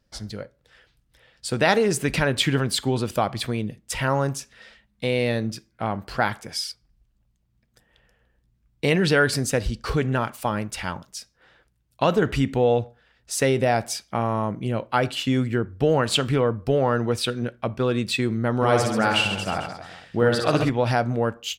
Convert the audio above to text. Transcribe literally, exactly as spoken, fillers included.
into it. So that is the kind of two different schools of thought between talent and um, practice. Anders Ericsson said he could not find talent. Other people say that, um, you know, I Q, you're born, certain people are born with certain ability to memorize and rationalize, whereas other people have more